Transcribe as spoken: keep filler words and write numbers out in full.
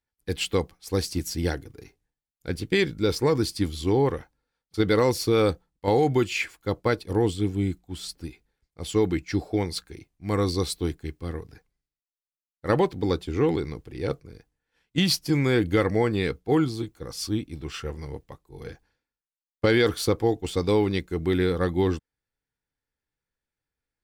Это чтоб сластиться ягодой. А теперь для сладости взора собирался пообочь вкопать розовые кусты особой чухонской морозостойкой породы. Работа была тяжелая, но приятная. Истинная гармония пользы, красы и душевного покоя. Поверх сапог у садовника были рогожи